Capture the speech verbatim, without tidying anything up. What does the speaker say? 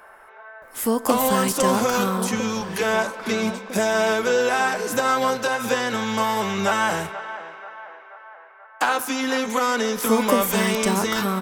Vocalfy dot com. You got me paralyzed. I want that venom all night. I feel it running through my veins.